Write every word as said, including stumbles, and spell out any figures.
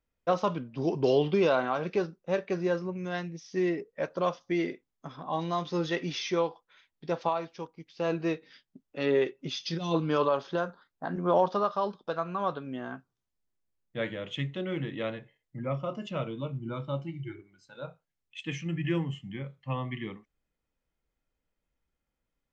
Piyasa bir do- doldu yani. Herkes herkes yazılım mühendisi, etraf bir anlamsızca iş yok. Bir de faiz çok yükseldi. E, işçi de almıyorlar falan. Yani bir ortada kaldık, ben anlamadım ya. Ya gerçekten öyle. Yani mülakata çağırıyorlar. Mülakata gidiyorum mesela. İşte şunu biliyor musun diyor. Tamam biliyorum.